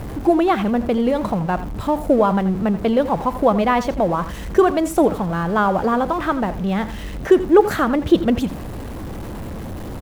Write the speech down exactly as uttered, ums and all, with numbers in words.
กูไม่อยากให้มันเป็นเรื่องของแบบพ่อครัวมันมันเป็นเรื่องของพ่อครัวไม่ได้ใช่ป่าววะคือมันเป็นสูตรของร้านเราอะร้านเราต้องทำแบบนี้คือลูกค้ามันผิดมันผิด